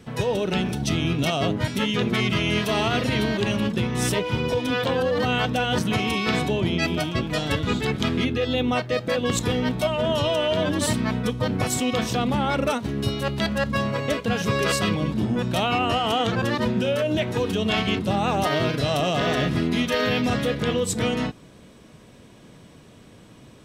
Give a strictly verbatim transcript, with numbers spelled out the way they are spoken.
Correntina e um biriba rio-grandense com toadas lisboinas e dele mate pelos cantões no compasso da chamarra entre a juca e sai manduca, dele acordeona e guitarra e dele mate pelos cantões.